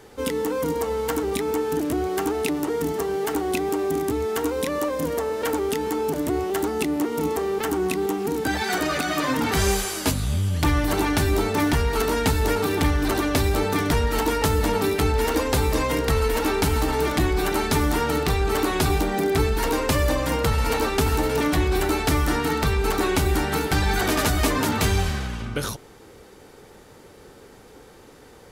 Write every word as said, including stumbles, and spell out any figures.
بخ...